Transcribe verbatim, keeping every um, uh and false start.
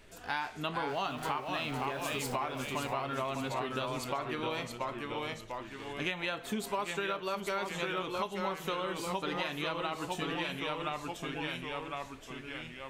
At number At one, number top one, name top gets name the spot in the twenty-five hundred dollar mystery dozen spot giveaway. Spot giveaway. Spot giveaway. Again, we have two spots again, straight up left, guys. We have to do a couple more fillers, but again, you have an opportunity. Again, you have an opportunity. You have an opportunity.